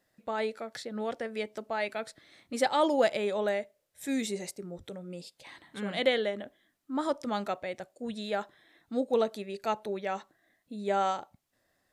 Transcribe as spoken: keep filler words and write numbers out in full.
paikaksi ja nuorten viettopaikaksi, niin se alue ei ole fyysisesti muuttunut mihinkään. Se mm. on edelleen mahdottoman kapeita kujia, mukulakivikatuja ja